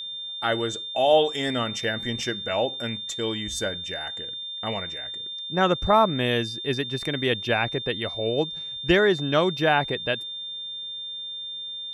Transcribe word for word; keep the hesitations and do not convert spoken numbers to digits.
I was all in on championship belt until you said jacket. I want a jacket. Now, the problem is, is it just going to be a jacket that you hold? There is no jacket that